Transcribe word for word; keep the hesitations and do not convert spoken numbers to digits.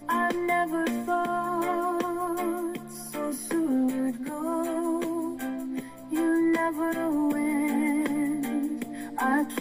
I never thought so soon you'd go. You never went. I